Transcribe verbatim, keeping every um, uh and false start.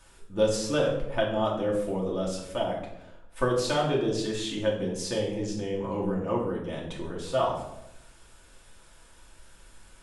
The slip had not therefore the less effect, for it sounded as if she had been saying his name over and over again to herself.